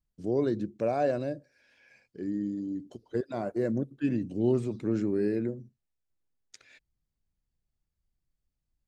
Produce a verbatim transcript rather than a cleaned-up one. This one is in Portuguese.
vôlei de praia, né? E correr na areia é muito perigoso para o joelho.